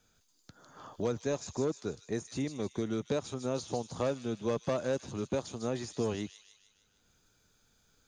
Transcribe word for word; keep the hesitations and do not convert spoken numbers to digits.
Walter Scott estime que le personnage central ne doit pas être le personnage historique.